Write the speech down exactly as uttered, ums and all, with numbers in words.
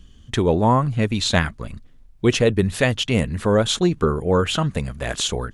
to a long, heavy sapling, which had been fetched in for a sleeper or something of that sort.